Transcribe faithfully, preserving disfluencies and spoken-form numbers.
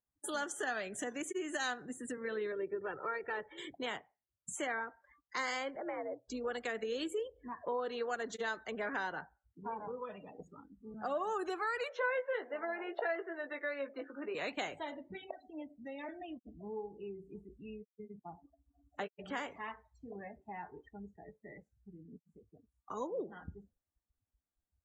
love sewing. So this is um this is a really, really good one. All right, guys. Now, Sarah and Amanda, do you want to go the easy no. or do you want to jump and go harder? We, we want to go this one. Oh, they've already chosen. They've already chosen a degree of difficulty. Okay. So the pretty much thing is the only rule is is that you okay. You have to work out which ones go first, put in the sequence. Oh. You can't just